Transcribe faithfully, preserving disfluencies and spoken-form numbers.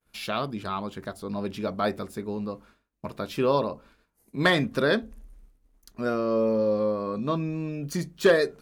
diciamo, cioè cazzo nove giga al secondo, mortacci loro. Mentre uh, non si, cioè,